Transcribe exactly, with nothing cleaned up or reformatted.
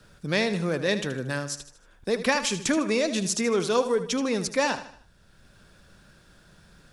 The man who had entered announced, "They've captured two of the engine stealers over at Julian's Gap."